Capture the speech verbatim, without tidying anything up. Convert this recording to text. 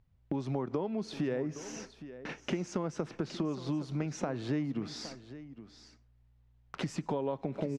Os mordomos fiéis. Quem são essas pessoas? Os mensageiros que se colocam com